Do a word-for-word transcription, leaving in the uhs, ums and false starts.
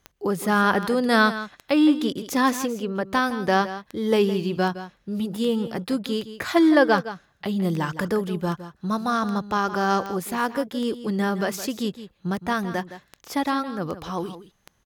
ꯑꯣꯖꯥ ꯑꯗꯨꯅ ꯑꯩꯒꯤ ꯏꯆꯥꯁꯤꯡꯒꯤ ꯃꯇꯥꯡꯗ ꯂꯩꯔꯤꯕ ꯃꯤꯠꯌꯦꯡ ꯑꯗꯨꯒꯤ ꯈꯜꯂꯒ ꯑꯩꯅ ꯂꯥꯛꯀꯗꯧꯔꯤꯕ ꯃꯃꯥ ꯃꯄꯥꯒ ꯑꯣꯖꯥꯒꯒꯤ ꯎꯟꯅꯕ ꯑꯁꯤꯒꯤ ꯃꯇꯥꯡꯗ ꯆꯔꯥꯡꯅꯕ ꯐꯥꯎꯏ꯫